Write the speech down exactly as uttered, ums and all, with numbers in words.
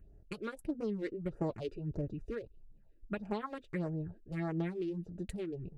It must have been written before eighteen thirty-three, but how much earlier there are no means of determining.